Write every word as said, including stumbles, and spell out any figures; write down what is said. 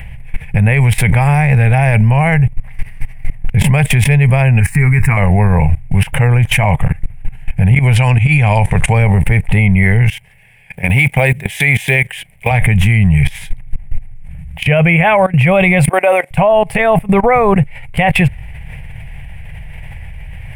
And they was the guy that I admired as much as anybody in the steel guitar world was Curly Chalker. And he was on Hee Haw for twelve or fifteen years. And he played the C six like a genius. Chubby Howard joining us for another Tall Tale from the Road. Catch us